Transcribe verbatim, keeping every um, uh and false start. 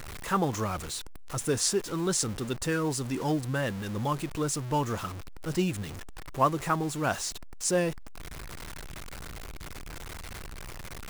camel drivers, as they sit and listen to the tales of the old men in the marketplace of Bodrahan at evening, while the camels rest, say,